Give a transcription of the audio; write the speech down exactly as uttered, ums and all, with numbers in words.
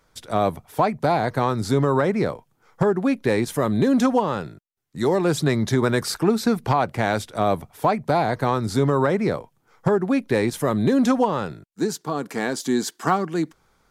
Of Fight Back on Zoomer Radio, heard weekdays from noon to one. You're listening to an exclusive podcast of Fight Back on Zoomer Radio, heard weekdays from noon to one. This podcast is proudly